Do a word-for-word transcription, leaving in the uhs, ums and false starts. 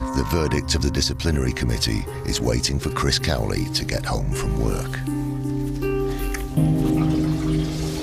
The verdict of the disciplinary committee is waiting for Chris Cowley to get home from work.